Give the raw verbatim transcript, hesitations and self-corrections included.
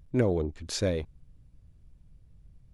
No one could say.